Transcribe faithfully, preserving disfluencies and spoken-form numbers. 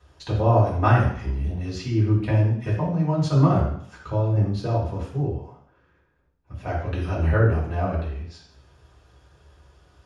Best of all, in my opinion, is he who can, if only once a month, call himself a fool, a faculty unheard of nowadays.